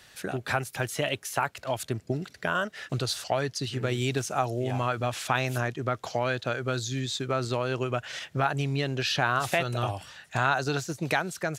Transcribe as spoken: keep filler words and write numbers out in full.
Du kannst halt sehr exakt auf den Punkt garen. Und das freut sich mhm. über jedes Aroma, ja. über Feinheit, über Kräuter, über Süße, über Säure, über, über animierende Schärfe. Fett ne? auch. Ja, also das ist ein ganz, ganz